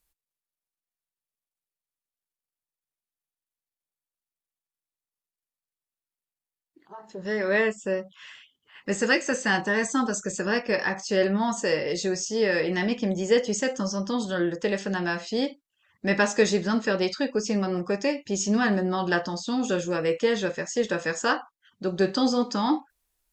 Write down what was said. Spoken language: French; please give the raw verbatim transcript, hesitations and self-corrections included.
Ah, purée, ouais, c'est. Mais c'est vrai que ça c'est intéressant parce que c'est vrai que actuellement c'est j'ai aussi euh, une amie qui me disait tu sais de temps en temps je donne le téléphone à ma fille mais parce que j'ai besoin de faire des trucs aussi de moi de mon côté puis sinon elle me demande l'attention je dois jouer avec elle je dois faire ci je dois faire ça donc de temps en temps